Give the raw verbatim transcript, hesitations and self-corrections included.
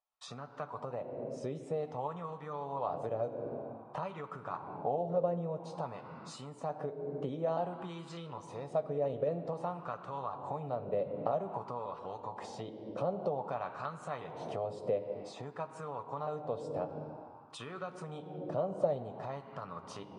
失ったことで水性糖尿病を患う。体力が大幅に落ちため、新作 ティーアールピージー の制作やイベント参加等は困難であることを報告し、関東から関西へ帰郷して就活を行うとした。じゅうがつに関西に帰った後、